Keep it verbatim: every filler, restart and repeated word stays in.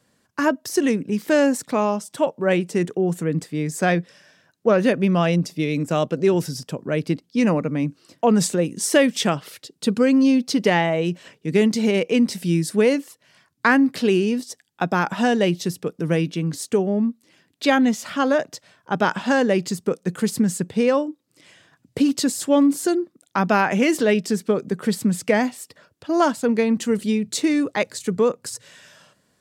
Absolutely first-class, top-rated author interviews. So, well, I don't mean my interviewings are, but the authors are top-rated. You know what I mean. Honestly, so chuffed to bring you today. You're going to hear interviews with Anne Cleeves about her latest book, The Raging Storm, Janice Hallett about her latest book, The Christmas Appeal, Peter Swanson about his latest book, The Christmas Guest, plus I'm going to review two extra books.